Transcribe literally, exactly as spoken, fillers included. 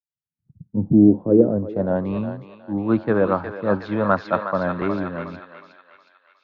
حقوق‌های آنچنانی، حقوقی که به راحتی از جیب مصرف کننده ایرانی